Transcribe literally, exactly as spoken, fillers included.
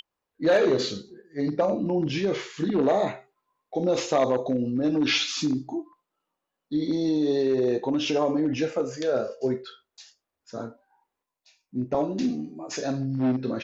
E é isso. Então, num dia frio lá, começava com menos cinco e quando chegava ao meio-dia fazia oito, sabe? Então, assim, é muito mais